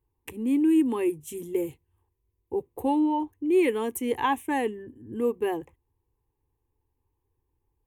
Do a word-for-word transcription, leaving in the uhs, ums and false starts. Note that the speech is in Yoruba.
nínú ìmọ̀ ìjìnlẹ̀ okòwò ní ìrántí Alfred Nobel.